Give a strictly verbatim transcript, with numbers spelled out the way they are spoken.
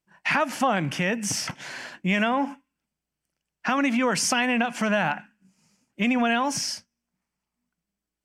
Have fun, kids. You know? How many of you are signing up for that? Anyone else?